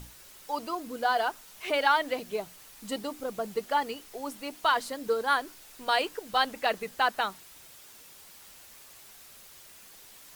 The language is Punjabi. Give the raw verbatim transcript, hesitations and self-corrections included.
ਉਦੋਂ ਬੁਲਾਰਾ ਹੈਰਾਨ ਰਹਿ ਗਿਆ ਜਦੋਂ ਪ੍ਰਬੰਧਕਾਂ ਨੇ ਉਸ ਦੇ ਭਾਸ਼ਣ ਦੌਰਾਨ ਮਾਈਕ ਬੰਦ ਕਰ ਦਿੱਤਾ ਤਾਂ।